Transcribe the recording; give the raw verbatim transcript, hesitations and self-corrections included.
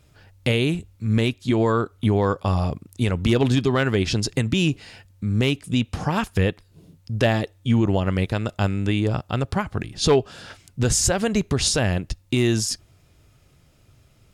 A, make your, your uh, you know, be able to do the renovations, and B, make the profit that you would want to make on the on the uh, on the property. So the seventy percent is